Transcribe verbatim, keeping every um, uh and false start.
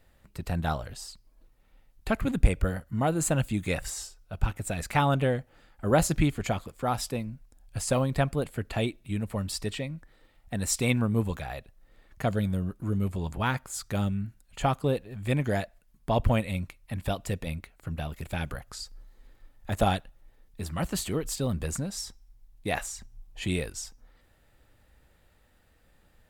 to ten dollars. Tucked with the paper, Martha sent a few gifts: a pocket-sized calendar, a recipe for chocolate frosting, a sewing template for tight uniform stitching, and a stain removal guide covering the r- removal of wax, gum, chocolate, vinaigrette, ballpoint ink, and felt tip ink from delicate fabrics. I thought, is Martha Stewart still in business? Yes, she is.